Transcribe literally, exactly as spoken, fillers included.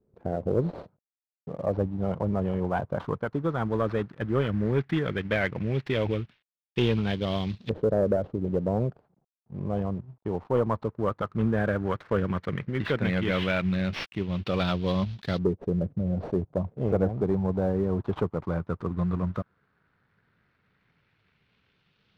felhoz, az egy nagyon jó váltás volt. Tehát igazából az egy, egy olyan multi, az egy belga multi, ahol tényleg a, és ráadásul ugye bank, nagyon jó folyamatok voltak, mindenre volt folyamat, amik működnek. Isteni Governance ki van találva a ká bé cé-nek nagyon szép a szerepköri modellje, úgyhogy sokat lehetett, azt gondolom.